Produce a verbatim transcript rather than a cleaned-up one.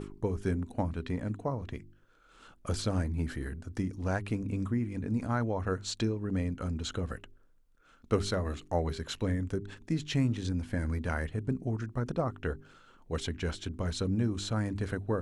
both in quantity and quality, a sign, he feared, that the lacking ingredient in the eye water still remained undiscovered, though Sellers always explained that these changes in the family diet had been ordered by the doctor or suggested by some new scientific work